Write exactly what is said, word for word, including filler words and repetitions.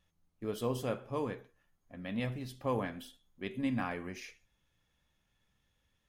He was also a poet, and many of his poems, written in Irish.